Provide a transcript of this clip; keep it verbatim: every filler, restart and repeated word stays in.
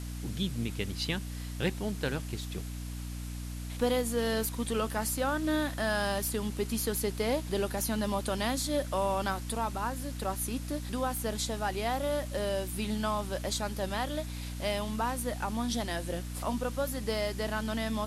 ou guides mécaniciens répondent à leurs questions. Perez Scooter Location, euh, c'est une petite société de location de motoneige. On a trois bases, trois sites, deux à Serre-Chevalière, euh, Villeneuve et Chantemerle, et une base à Montgenèvre. On propose des de randonnées